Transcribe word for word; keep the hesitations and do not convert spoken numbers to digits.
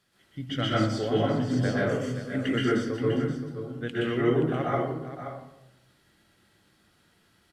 He transformed himself into a stone that rolled up